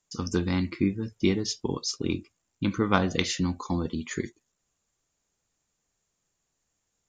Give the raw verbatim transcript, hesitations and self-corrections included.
of the Vancouver Theatre Sports League improvisational comedy troupe.